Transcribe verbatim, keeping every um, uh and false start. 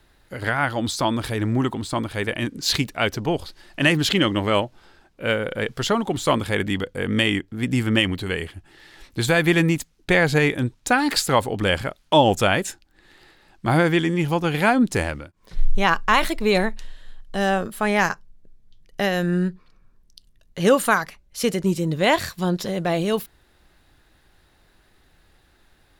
rare omstandigheden, moeilijke omstandigheden en schiet uit de bocht. En heeft misschien ook nog wel uh, persoonlijke omstandigheden die we, uh, mee, die we mee moeten wegen. Dus wij willen niet per se een taakstraf opleggen, altijd. Maar wij willen in ieder geval de ruimte hebben. Ja, eigenlijk weer uh, van ja, um, heel vaak zit het niet in de weg. Want uh, bij heel